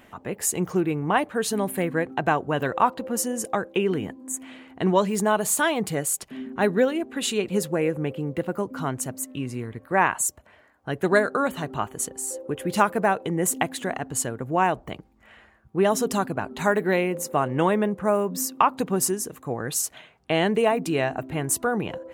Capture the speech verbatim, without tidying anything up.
Topics, including my personal favorite about whether octopuses are aliens. And while he's not a scientist, I really appreciate his way of making difficult concepts easier to grasp, like the rare earth hypothesis, which we talk about in this extra episode of Wild Thing. We also talk about tardigrades, von Neumann probes, octopuses, of course, and the idea of panspermia,